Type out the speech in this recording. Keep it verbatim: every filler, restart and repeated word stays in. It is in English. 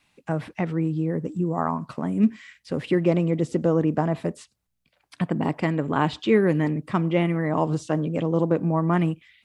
of every year that you are on claim. So if you're getting your disability benefits at the back end of last year, and then come January, all of a sudden you get a little bit more money,